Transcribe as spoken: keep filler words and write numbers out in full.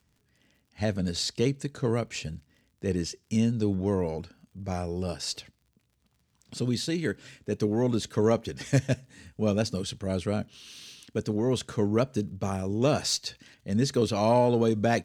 having escaped the corruption that is in the world by lust. So we see here that the world is corrupted. Well, that's no surprise, right? But the world's corrupted by lust. And this goes all the way back